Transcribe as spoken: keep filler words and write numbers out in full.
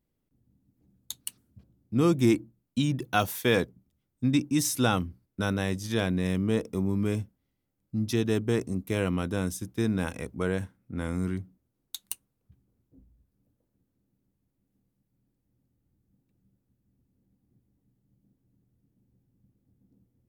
N'oge Eid al-Fitr, ndị Islam na Naịjirịa na-eme emume njedebe nke Ramadan site n'ekpere na nri.